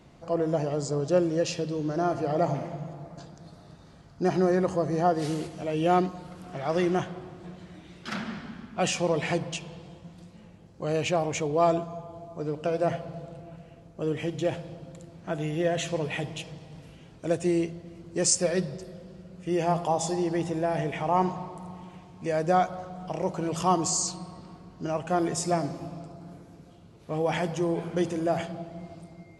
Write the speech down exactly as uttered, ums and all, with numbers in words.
قول الله عز وجل ليشهدوا منافع لهم. نحن أيها الأخوة في هذه الأيام العظيمة أشهر الحج، وهي شهر شوال وذو القعدة وذو الحجة، هذه هي أشهر الحج التي يستعد فيها قاصدي بيت الله الحرام لأداء الركن الخامس من أركان الإسلام، وهو حج بيت الله.